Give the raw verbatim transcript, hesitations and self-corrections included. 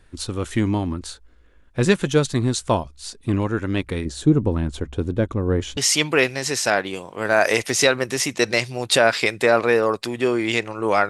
of a few moments, as if adjusting his thoughts in order to make a suitable answer to the declaration. Siempre es necesario, ¿verdad? Especialmente si tenés mucha gente alrededor tuyo, vivís en un lugar